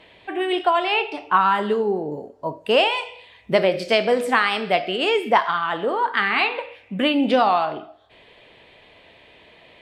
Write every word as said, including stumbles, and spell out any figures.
What we will call it? Aloo. Okay. The vegetables rhyme, that is the aloo and brinjal.